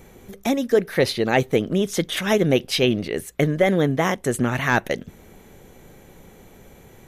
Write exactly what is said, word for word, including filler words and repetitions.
Any good Christian, I think, needs to try to make changes, and then when that does not happen,